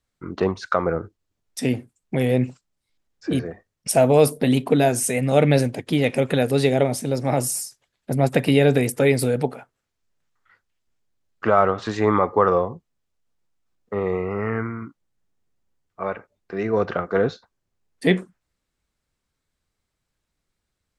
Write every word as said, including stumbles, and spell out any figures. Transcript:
James Cameron. Sí, muy bien. Sí, Y, sí. o sea, dos películas enormes en taquilla. Creo que las dos llegaron a ser las más, las más taquilleras de la historia en su época. Claro, sí, sí, me acuerdo. Em, a ver, te digo otra, ¿crees? Sí.